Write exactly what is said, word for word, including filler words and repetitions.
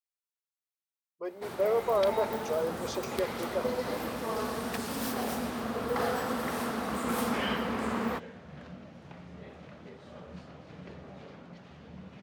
Mae nifer o barametrau yn gysylltiedig â